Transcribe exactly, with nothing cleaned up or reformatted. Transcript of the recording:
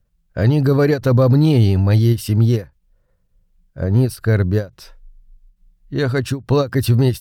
Они говорят обо мне и моей семье. Они скорбят. Я хочу плакать вместе